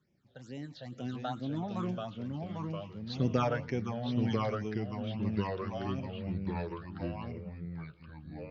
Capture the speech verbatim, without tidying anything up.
presença, então ele dá o número, dá o número, só dar a cada um, só dar a cada um, só dar a cada um, só dar a cada um.